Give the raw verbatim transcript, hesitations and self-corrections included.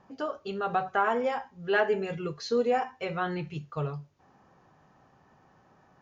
In ma battaglia Vladimir Luxuria e Vanni Piccolo.